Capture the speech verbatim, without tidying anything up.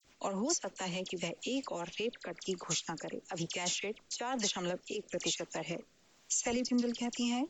और हो सकता है कि वह एक और रेप कट की घोषणा करे। अभी कैश रेट चार दशमलव एक प्रतिशत पर है। सेली जिंदल कहती हैं,